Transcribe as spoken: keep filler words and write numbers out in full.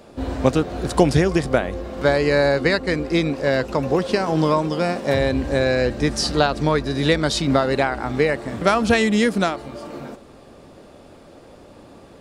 Want het, het komt heel dichtbij. Wij uh, werken in uh, Cambodja onder andere en uh, dit laat mooi de dilemma's zien waar we daar aan werken. Waarom zijn jullie hier vanavond?